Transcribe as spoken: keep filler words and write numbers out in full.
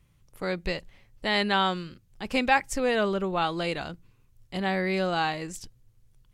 for a bit. Then um, I came back to it a little while later, and I realized